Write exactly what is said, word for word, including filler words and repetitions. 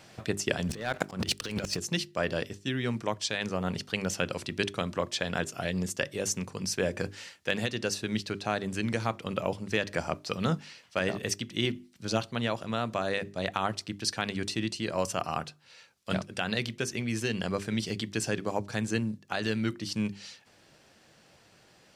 habe jetzt hier ein Werk und ich bringe das jetzt nicht bei der Ethereum-Blockchain, sondern ich bringe das halt auf die Bitcoin-Blockchain als eines der ersten Kunstwerke, dann hätte das für mich total den Sinn gehabt und auch einen Wert gehabt. So, ne? Weil ja. es gibt eh, sagt man ja auch immer, bei, bei Art gibt es keine Utility außer Art. Und ja. dann ergibt das irgendwie Sinn. Aber für mich ergibt es halt überhaupt keinen Sinn, alle möglichen